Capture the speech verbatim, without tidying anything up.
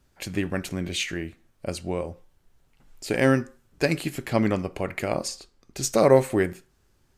to the rental industry as well. So Aaron, thank you for coming on the podcast. To start off with,